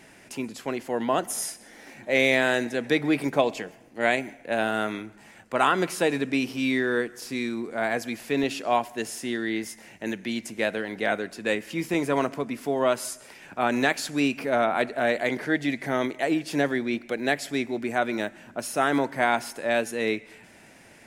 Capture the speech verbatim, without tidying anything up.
eighteen to twenty-four months, and a big week in culture, right? Um, but I'm excited to be here to, uh, as we finish off this series and to be together and gathered today. A few things I want to put before us. Uh, next week, uh, I, I encourage you to come each and every week, but next week we'll be having a, a simulcast as a